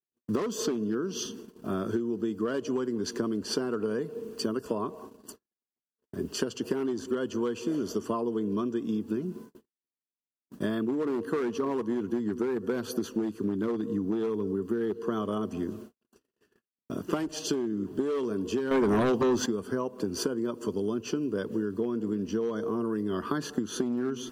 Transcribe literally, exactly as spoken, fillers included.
those seniors uh, who will be graduating this coming Saturday, ten o'clock, and Chester County's graduation is the following Monday evening. And we want to encourage all of you to do your very best this week, and we know that you will, and we're very proud of you. Uh, thanks to Bill and Jared and all those who have helped in setting up for the luncheon that we're going to enjoy honoring our high school seniors